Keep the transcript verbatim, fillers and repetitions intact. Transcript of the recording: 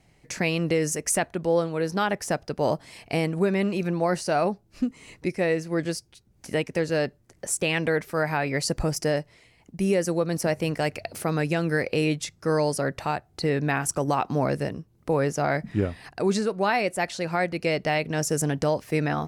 trained is acceptable and what is not acceptable. And women even more so, because we're just like, there's a standard for how you're supposed to be as a woman. So I think like from a younger age, girls are taught to mask a lot more than boys are. Yeah. Which is why it's actually hard to get diagnosed as an adult female.